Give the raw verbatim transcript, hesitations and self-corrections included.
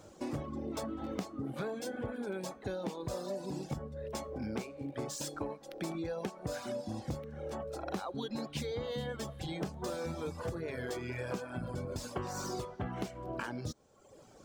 Virgo, maybe Scorpio. I wouldn't care if you were Aquarius. I'm